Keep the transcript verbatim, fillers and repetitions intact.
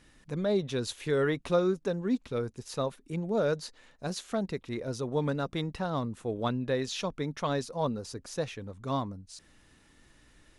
The Major's fury clothed and reclothed itself in words as frantically as a woman up in town for one day's shopping tries on a succession of garments.